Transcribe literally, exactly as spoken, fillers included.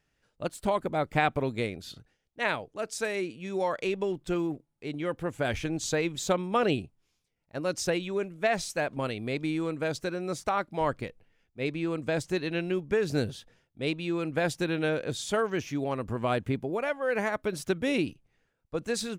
Let's talk about capital gains. Now, let's say you are able to, in your profession, save some money. And let's say you invest that money. Maybe you invested in the stock market. Maybe you invested in a new business. Maybe you invested in a, a service you want to provide people, whatever it happens to be. But this is